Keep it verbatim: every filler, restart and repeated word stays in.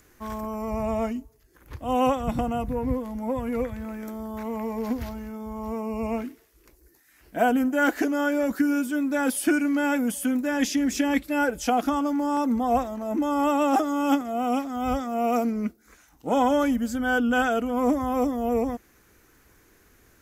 Ay, ah Anadolu'm oy oy oy oy oy. Elinde kına yok, yüzünde sürme, üstünde şimşekler çakalım aman aman. Oy bizim eller oy.